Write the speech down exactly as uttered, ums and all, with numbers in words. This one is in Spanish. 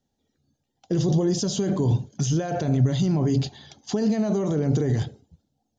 El futbolista sueco Zlatan Ibrahimović fue el ganador de la entrega.